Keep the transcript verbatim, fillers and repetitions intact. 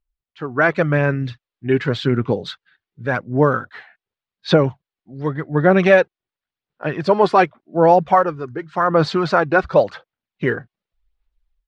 to recommend nutraceuticals that work. So we're we're going to get, it's almost like we're all part of the big pharma suicide death cult here.